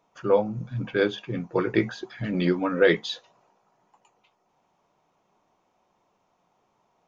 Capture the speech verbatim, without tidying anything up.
lifelong interest in politics and human rights.